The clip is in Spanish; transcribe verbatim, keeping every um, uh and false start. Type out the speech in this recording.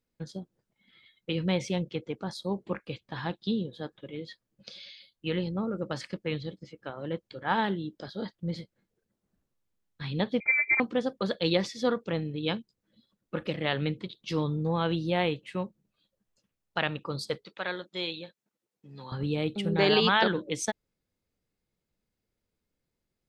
Eso. Ellos me decían, ¿qué te pasó? ¿Por qué estás aquí? O sea, tú eres... Y yo le dije, no, lo que pasa es que pedí un certificado electoral y pasó esto. Me dice, imagínate, una empresa, o sea, ellas se sorprendían porque realmente yo no había hecho, para mi concepto y para los de ella, no había hecho Un nada delito. malo. Esa